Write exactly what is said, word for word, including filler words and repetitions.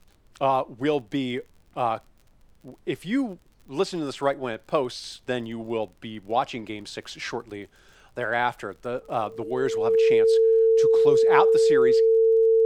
uh, will be, uh, if you listen to this right when it posts, then you will be watching Game six shortly thereafter. The, uh, the Warriors will have a chance to close out the series